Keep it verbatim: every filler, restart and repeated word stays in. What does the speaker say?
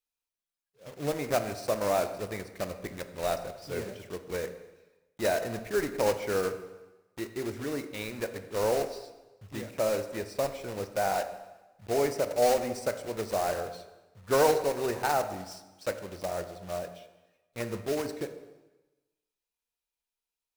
Let me kind of just summarize, because I think it's kind of picking up in the last episode, yeah. just real quick. Yeah, in the purity culture, it, it was really aimed at the girls because yeah. the assumption was that boys have all these sexual desires. Girls don't really have these sexual desires as much. And the boys could...